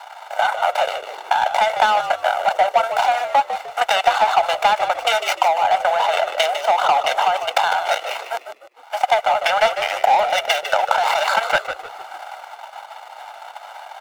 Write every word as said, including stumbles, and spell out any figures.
uh,我平時誒、uh, 聽交術啊或者溫聽咧，咁記得喺後面加咗個 T H 嘅話咧，就會係由點數後面開始攤起。即係代表咧，如果你見到佢係 hundred。